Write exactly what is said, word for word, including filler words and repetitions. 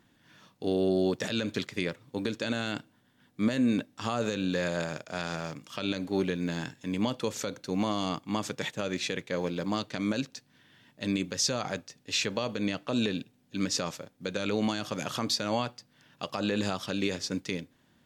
وتعلمت الكثير، وقلت أنا من هذا خلنا نقول إن إني ما توفقت وما ما فتحت هذه الشركة ولا ما كملت، إني بساعد الشباب إني أقلل المسافة، بدل هو ما يأخذ خمس سنوات أقللها أخليها سنتين.